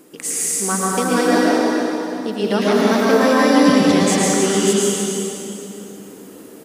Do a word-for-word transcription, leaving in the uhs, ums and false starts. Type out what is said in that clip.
Muffin liner? If you don't have muffin liner, you can just squeeze